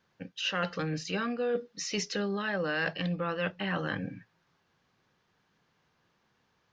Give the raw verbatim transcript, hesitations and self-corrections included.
Shartland's younger sister Lila and brother Alan.